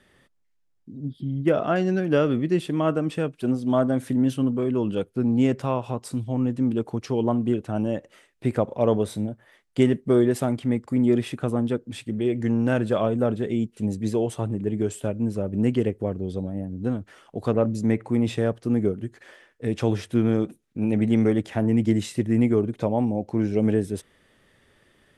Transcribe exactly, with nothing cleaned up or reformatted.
Ya aynen öyle abi. Bir de şimdi madem şey yapacaksınız, madem filmin sonu böyle olacaktı, niye ta Hudson Hornet'in bile koçu olan bir tane pick-up arabasını gelip böyle sanki McQueen yarışı kazanacakmış gibi günlerce, aylarca eğittiniz. Bize o sahneleri gösterdiniz abi. Ne gerek vardı o zaman yani, değil mi? O kadar biz McQueen'in şey yaptığını gördük. E, çalıştığını, ne bileyim, böyle kendini geliştirdiğini gördük, tamam mı? O Cruz Ramirez'le